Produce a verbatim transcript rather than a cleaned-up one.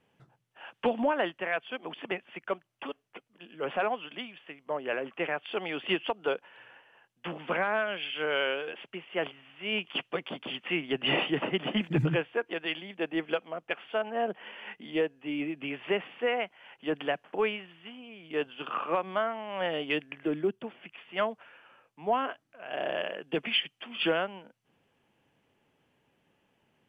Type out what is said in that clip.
Pour moi, la littérature, mais aussi, mais c'est comme tout le salon du livre, c'est bon, il y a la littérature, mais aussi il y a toutes sortes de d'ouvrages euh, spécialisés qui, qui, qui tu sais, il y a des, il y a des livres de recettes, il y a des livres de développement personnel, il y a des, des essais, il y a de la poésie, il y a du roman, il y a de, de l'autofiction. Moi, euh, depuis que je suis tout jeune,